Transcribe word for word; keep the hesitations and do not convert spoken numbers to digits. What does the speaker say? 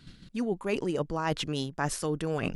You will greatly oblige me by so doing.